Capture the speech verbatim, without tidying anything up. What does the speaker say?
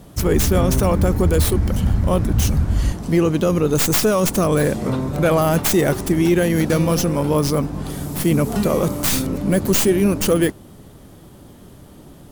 I sve ostalo, tako da je super, odlično. Bilo bi dobro da se sve ostale relacije aktiviraju i da možemo vozom fino putovati neku širinu čovjek.